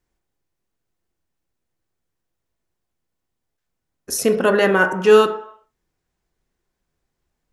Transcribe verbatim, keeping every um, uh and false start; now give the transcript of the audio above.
Sin problema. Yo